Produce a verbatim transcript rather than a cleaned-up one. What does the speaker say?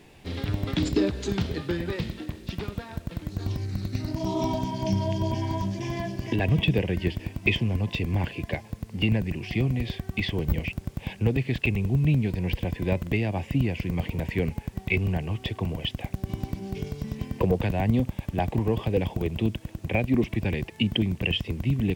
Step to it, baby. She goes out. La noche de Reyes es una noche mágica, llena de ilusiones y sueños. No dejes que ningún niño de nuestra ciudad vea vacía su imaginación en una noche como esta. Como cada año, la Cruz Roja de la Juventud, Radio El Hospitalet y tu imprescindible